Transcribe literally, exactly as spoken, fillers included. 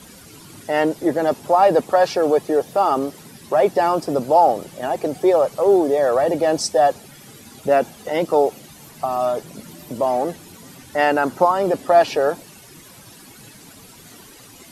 And you're going to apply the pressure with your thumb right down to the bone. And I can feel it, oh, there, right against that, that ankle uh, bone. And I'm applying the pressure